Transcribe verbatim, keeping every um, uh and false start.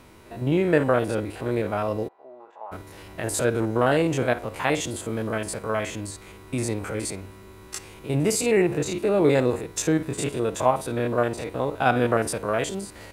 new membranes are becoming available all the time. And so the range of applications for membrane separations is increasing. In this unit in particular, we're going to look at two particular types of membrane, technolo- uh, membrane separations.